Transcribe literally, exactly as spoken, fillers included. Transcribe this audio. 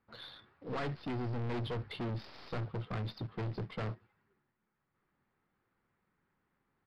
White uses a major piece sacrifice to create a trap.